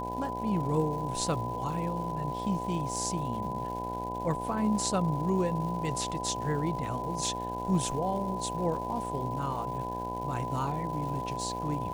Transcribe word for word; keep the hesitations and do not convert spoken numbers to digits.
Let me rove some wild and heathy scene, or find some ruin midst its dreary dells, whose walls more awful nod by thy religious gleam.